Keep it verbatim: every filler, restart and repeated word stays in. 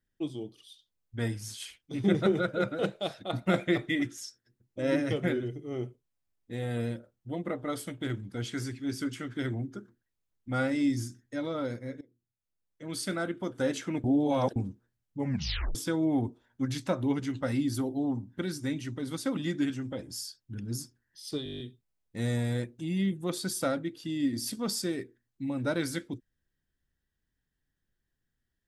Os outros. Based. Mas, Brincadeira. é, Ah, é, vamos para a próxima pergunta. Acho que essa aqui vai ser a última pergunta, mas ela é, é um cenário hipotético no qual vamos, você é o, o ditador de um país ou, ou o presidente de um país, você é o líder de um país, beleza? sei. É, e você sabe que se você mandar executar